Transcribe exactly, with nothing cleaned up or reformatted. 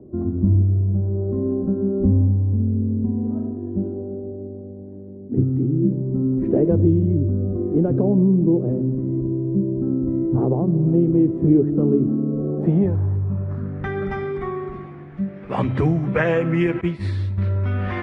Mit dir steigert ich in a Gondel ein, aber wann ich mich fürchterlich fürcht. Wann du bei mir bist,